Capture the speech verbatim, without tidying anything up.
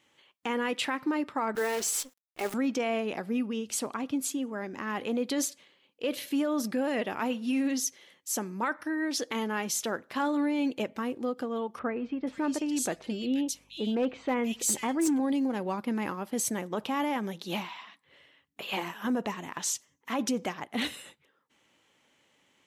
And I track my progress every day, every week, so I can see where I'm at. And it just, it feels good. I use some markers and I start coloring. It might look a little crazy to somebody, but to me, it makes sense. And every morning when I walk in my office and I look at it, I'm like, yeah, yeah, I'm a badass. I did that.